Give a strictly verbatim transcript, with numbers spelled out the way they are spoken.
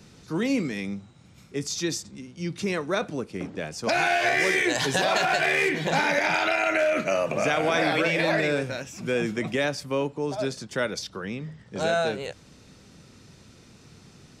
screaming. It's just you can't replicate that. So hey, what, is, that, I gotta is that why you bring in the, the the guest vocals just to try to scream? Is that uh, the? Yeah.